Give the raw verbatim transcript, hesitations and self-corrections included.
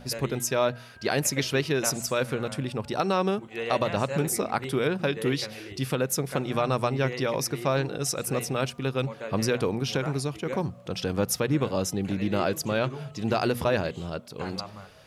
Potenzial. Die einzige Schwäche ist im Zweifel natürlich noch die Annahme, aber da hat Münster aktuell halt durch die Verletzung von Ivana Wanjak, die ja ausgefallen ist als Nationalspielerin, haben sie halt da umgestellt und gesagt, ja komm, dann stellen wir zwei Liberas neben die Lina Alsmeyer, die dann da alle Freiheiten hat. Und